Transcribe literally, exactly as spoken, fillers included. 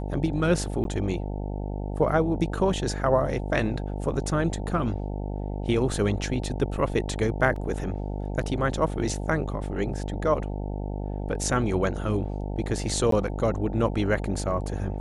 and be merciful to me, for I will be cautious how I offend for the time to come." He also entreated the prophet to go back with him, that he might offer his thank offerings to God. But Samuel went home, because he saw that God would not be reconciled to him.